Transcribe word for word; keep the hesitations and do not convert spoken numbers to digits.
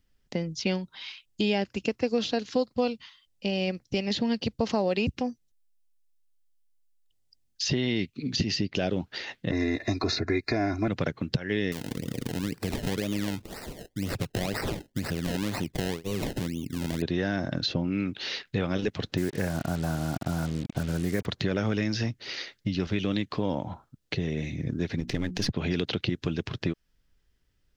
Atención. ¿Y a ti que te gusta el fútbol? Eh, ¿tienes un equipo favorito? Sí, sí, sí, claro. Eh, en Costa Rica, bueno, para contarle eh, una historia mía, mis papás, mis hermanos y todos, en- la mayoría son, le van al deportivo, a, a la, al- a la Liga Deportiva Alajuelense, y yo fui el único que definitivamente escogí el otro equipo, el Deportivo.